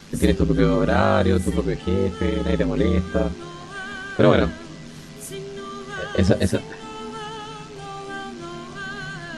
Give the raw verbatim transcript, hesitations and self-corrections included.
Tienes tu propio horario, tu propio jefe, nadie te molesta. Pero bueno, eso, eso,